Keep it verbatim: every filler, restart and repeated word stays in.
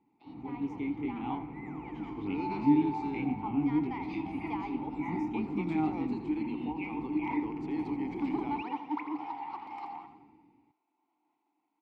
When this game came out, this game came out and 觉得你荒唐的时候，一抬头谁也说给你看到。